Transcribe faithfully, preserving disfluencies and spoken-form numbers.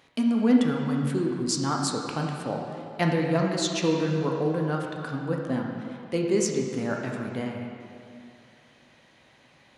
In the winter, when food was not so plentiful, and their youngest children were old enough to come with them, they visited there every day.